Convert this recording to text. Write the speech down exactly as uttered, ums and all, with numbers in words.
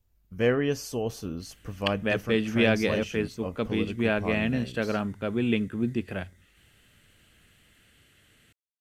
Various sources provide web page भी आ गया है, फेसबुक का पेज भी आ गया है, इंस्टाग्राम का भी लिंक भी दिख रहा है।